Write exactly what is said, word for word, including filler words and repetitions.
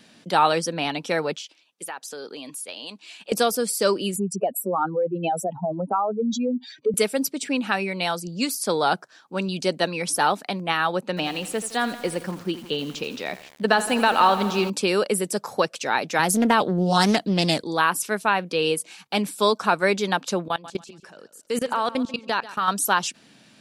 dollars a manicure, which is absolutely insane. It's also so easy to get salon-worthy nails at home with Olive and June. The difference between how your nails used to look when you did them yourself and now with the Mani system is a complete game changer. The best thing about Olive and June too is it's a quick dry. Dries in about one minute, lasts for five days, and full coverage in up to one to two coats. Visit olive and june dot com slash